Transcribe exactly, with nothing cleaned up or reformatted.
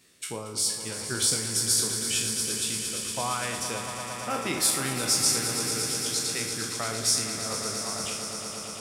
was, you know, here's some easy solutions that you can apply to not be extreme necessarily, but to just take your privacy up a notch.